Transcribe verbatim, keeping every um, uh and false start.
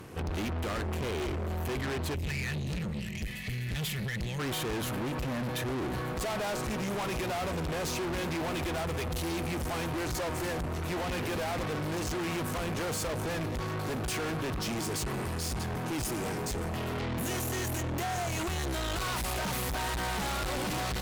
A deep, dark cave, figuratively and literally. Pastor Greg Laurie says we can too. God asks you, do you want to get out of the mess you're in? Do you want to get out of the cave you find yourself in? Do you want to get out of the misery you find yourself in? Then turn to Jesus Christ. He's the answer. This is the day when the lost are found.